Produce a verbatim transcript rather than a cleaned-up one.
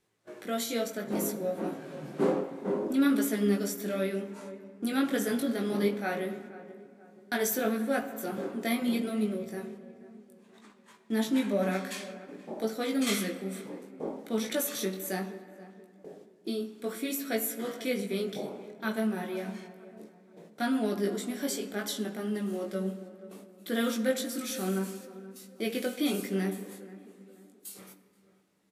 Prosi o ostatnie słowa. Nie mam weselnego stroju, nie mam prezentu dla młodej pary. Ale surowy władco, daj mi jedną minutę. Nasz nieborak podchodzi do muzyków, pożycza skrzypce i po chwili słychać słodkie dźwięki Ave Maria. Pan młody uśmiecha się i patrzy na pannę młodą, która już beczy wzruszona. Jakie to piękne!